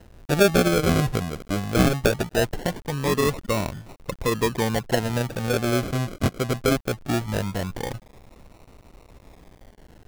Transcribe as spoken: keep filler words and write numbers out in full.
The test and motor is gone. A playable game of government and revolution for the birth of movement mental.